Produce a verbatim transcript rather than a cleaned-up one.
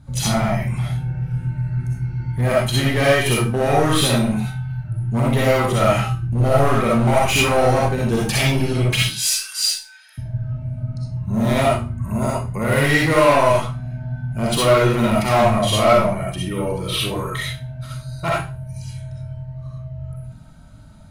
time. Yeah, two guys with blowers and one guy with a mower to mush it all up into tiny little pieces. Yeah, well, there you go. That's why I live in a townhouse, so I don't have to do all this work.